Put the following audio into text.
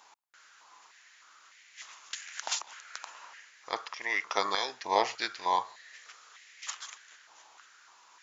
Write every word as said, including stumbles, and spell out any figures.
Открой канал дважды два.